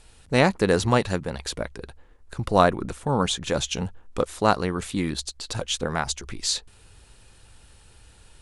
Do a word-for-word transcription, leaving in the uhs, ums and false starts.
They acted as might have been expected, complied with the former suggestion, but flatly refused to touch their masterpiece.